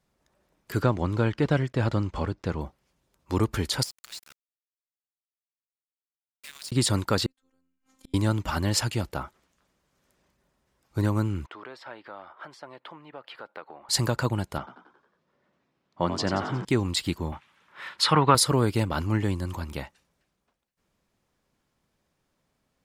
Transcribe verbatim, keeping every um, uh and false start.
그가 뭔가를 깨달을 때 하던 버릇대로 무릎을 쳤을 것이다. 헤어지기 전까지 이 년 반을 사귀었다. 은영은 둘의 사이가 한 쌍의 톱니바퀴 같다고 생각하곤 했다. 언제나 함께 움직이고 서로가 서로에게 맞물려 있는 관계.